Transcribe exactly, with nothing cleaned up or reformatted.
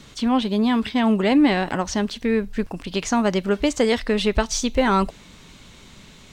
Effectivement, j'ai gagné un prix à Angoulême. Alors c'est un petit peu plus compliqué que ça, on va développer. C'est-à-dire que j'ai participé à un